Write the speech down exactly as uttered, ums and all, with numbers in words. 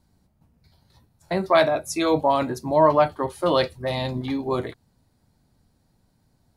Explains why that C O bond is more electrophilic than you would